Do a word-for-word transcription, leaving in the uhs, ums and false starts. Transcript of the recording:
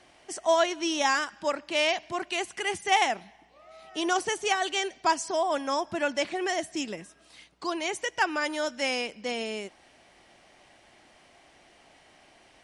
hoy día, ¿por qué? Porque es crecer. Y no sé si alguien pasó o no, pero déjenme decirles, con este tamaño de, de